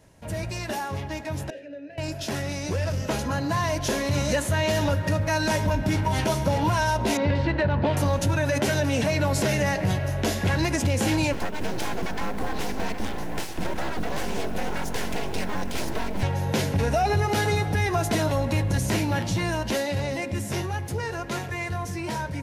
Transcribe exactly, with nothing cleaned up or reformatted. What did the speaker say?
Take it out, think I'm stuck in the matrix. Where the fuck's my nitrate? Yes, I am a cook. I like when people fuck on my bitch. The shit that I'm posting on Twitter, they telling me, hey, don't say that. Now niggas can't see me in front of them. With all of the money and fame, I still don't get to see my children. They can see my Twitter, but they don't see how I be.